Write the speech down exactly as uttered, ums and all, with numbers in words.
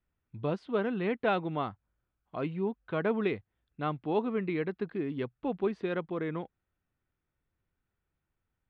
Bus வர late ஆகுமா? ஐயோ கடவுளே! நான் போக வேண்டிய இடத்துக்கு எப்போ போய் சேரப் போறேனோ!